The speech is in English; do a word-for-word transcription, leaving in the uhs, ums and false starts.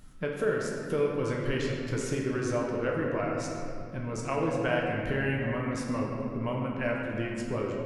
At first, Philip was impatient to see the result of every blast, and was always back and peering among the smoke the moment after the explosion.